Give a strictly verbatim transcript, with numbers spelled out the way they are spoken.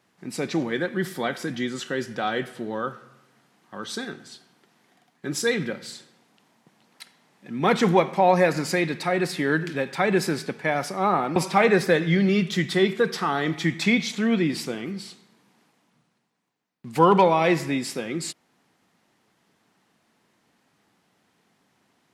in such a way that reflects that Jesus Christ died for our sins and saved us. And much of what Paul has to say to Titus here, that Titus is to pass on, tells Titus that you need to take the time to teach through these things, verbalize these things,